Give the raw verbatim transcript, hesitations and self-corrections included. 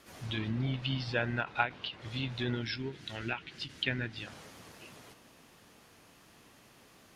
de Nivisanaak vivent de nos jours dans l'Arctique canadien.